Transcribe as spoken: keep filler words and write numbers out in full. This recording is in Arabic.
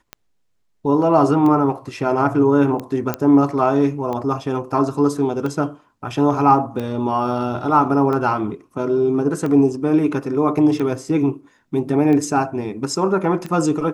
والله العظيم ما انا ما كنتش يعني عارف اللي هو ايه، ما كنتش بهتم اطلع ايه ولا ما اطلعش. انا كنت عاوز اخلص في المدرسه عشان اروح العب مع العب انا وولاد عمي. فالمدرسه بالنسبه لي كانت اللي هو كأن شبه السجن، من تمانية للساعه اتنين. بس برضه عملت فيها ذكريات